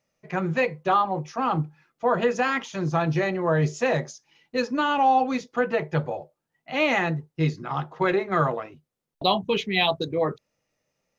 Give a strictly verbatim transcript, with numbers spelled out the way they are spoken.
convict Donald Trump for his actions on January sixth is not always predictable, and he's not quitting early. Don't push me out the door.